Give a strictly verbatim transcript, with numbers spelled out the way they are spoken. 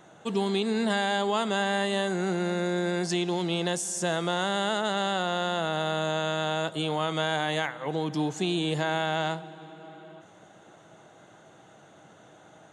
منها وما ينزل من السماء وما يعرج فيها